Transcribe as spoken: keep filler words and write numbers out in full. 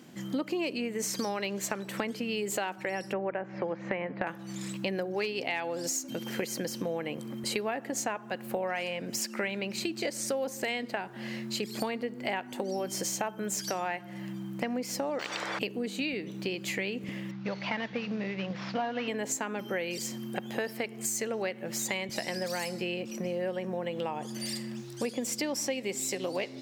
Looking at you this morning, some twenty years after our daughter saw Santa in the wee hours of Christmas morning. She woke us up at four a.m. screaming, "She just saw Santa." She pointed out towards the southern sky. Then we saw it. It was you, dear tree, your canopy moving slowly in the summer breeze, a perfect silhouette of Santa and the reindeer in the early morning light. We can still see this silhouette